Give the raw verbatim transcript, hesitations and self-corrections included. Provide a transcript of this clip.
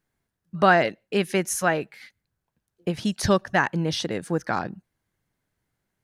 But if it's like, if he took that initiative with God,